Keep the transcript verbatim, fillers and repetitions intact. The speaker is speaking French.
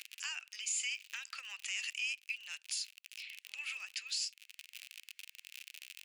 à laisser un commentaire et une note. Bonjour à tous.